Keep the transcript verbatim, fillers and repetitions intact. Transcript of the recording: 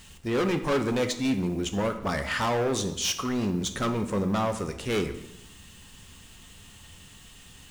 The early part of the next evening was marked by howls and screams coming from the mouth of the cave.